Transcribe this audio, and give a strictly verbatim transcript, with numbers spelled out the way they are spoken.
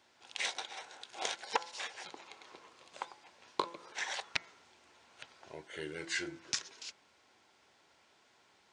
Okay, that should